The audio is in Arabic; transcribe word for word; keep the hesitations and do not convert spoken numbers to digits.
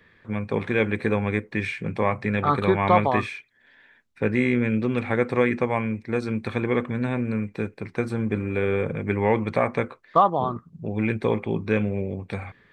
ما انت قلت لي قبل كده وما جبتش، وانت وعدتني قبل كده وما اكيد طبعا. عملتش. فدي من ضمن الحاجات، رأيي طبعا لازم تخلي بالك منها، ان انت تلتزم بال... بالوعود بتاعتك و- طبعا. واللي انت قلته قدامه